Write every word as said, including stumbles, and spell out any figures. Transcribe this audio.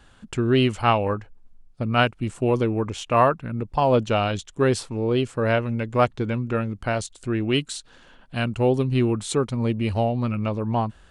to Reeve Howard the night before they were to start and apologized gracefully for having neglected him during the past three weeks and told him he would certainly be home in another month.